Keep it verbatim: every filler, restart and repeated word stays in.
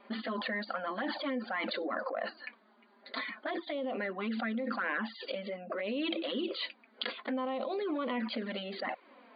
filters on the left-hand side to work with. Let's say that my Wayfinder class is in grade eight, and that I only want activities that